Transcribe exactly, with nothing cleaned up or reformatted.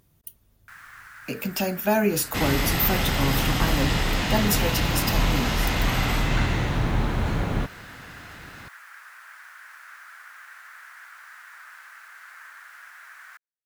It contained various quotes and photographs from Allen demonstrating his techniques.